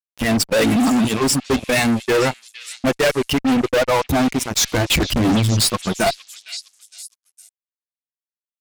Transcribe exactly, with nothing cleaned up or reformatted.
cans banging on, you listen to big band together. My dad would kick me into bed all the time because I'd scratch your cans and stuff like that.